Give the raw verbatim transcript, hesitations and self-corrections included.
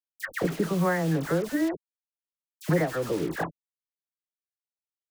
The people who are in the business would ever believe that.